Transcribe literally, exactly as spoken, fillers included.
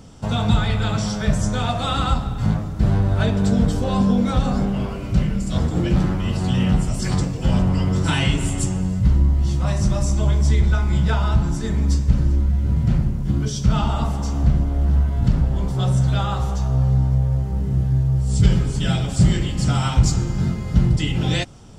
Da meiner Schwester war, halbtot vor Hunger. Das Argument nicht leer, das ist in Ordnung heißt. Ich weiß, was neunzehn lange Jahre sind. Bestraft und versklavt. Fünf Jahre für die Tat, den Rest.